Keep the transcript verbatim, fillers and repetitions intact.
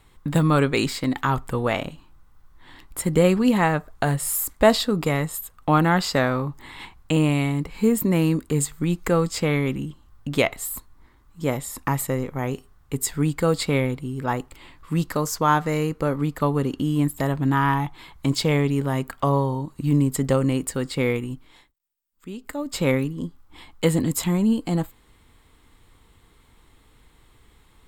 the motivation out the way. Today we have a special guest on our show, and his name is Rico Charity. Yes, yes, I said it right. It's Rico Charity, like Rico Suave, but Rico with an E instead of an I, and charity like, oh, you need to donate to a charity. Rico Charity is an attorney and a